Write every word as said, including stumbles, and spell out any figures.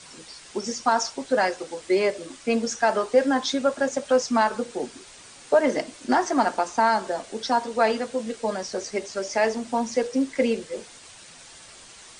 os espaços culturais do governo têm buscado alternativa para se aproximar do público. Por exemplo, na semana passada, o Teatro Guaíra publicou nas suas redes sociais um concerto incrível.